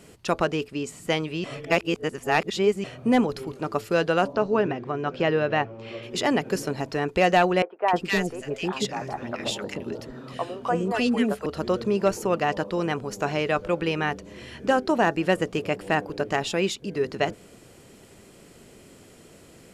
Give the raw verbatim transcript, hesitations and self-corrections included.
Csapadékvíz, szennyvíz, zárgzsézi nem ott futnak a föld alatt, ahol meg vannak jelölve. És ennek köszönhetően például egy gázvezeték is átállításra került. A munka így folytatódhatott, míg a szolgáltató nem hozta helyre a problémát, de a további vezetékek felkutatása is időt vett.